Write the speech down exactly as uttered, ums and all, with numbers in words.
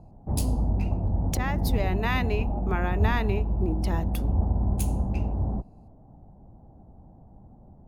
Tatu ya nane mara nane ni tatu.